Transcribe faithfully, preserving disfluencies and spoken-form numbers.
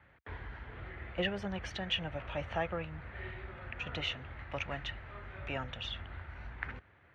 It was an extension of a Pythagorean tradition, but went beyond it.